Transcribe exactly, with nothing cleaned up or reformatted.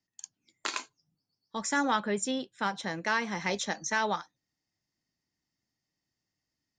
學生話佢知發祥街係喺長沙灣